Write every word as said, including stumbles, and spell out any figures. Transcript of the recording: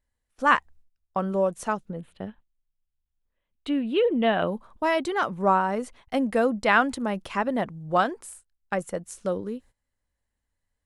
Flat on Lord Southminster. "Do you know why I do not rise and go down to my cabin at once?" I said slowly.